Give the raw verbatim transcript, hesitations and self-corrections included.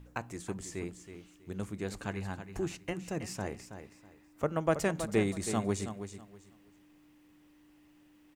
artists wey be say we no fit just carry hand push enter the side. For number ten today, the song wey she